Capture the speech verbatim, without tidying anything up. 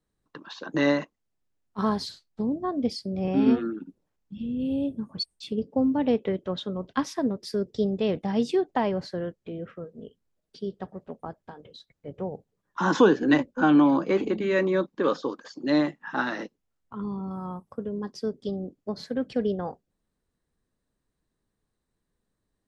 ってましたね。ああ、そうなんですうね。ん。ええ、なんかシリコンバレーというと、その朝の通勤で大渋滞をするっていうふうに聞いたことがあったんですけど、あ、そうですね。あの、エリエリアによってはそうですね。はい。ああ、車通勤をする距離の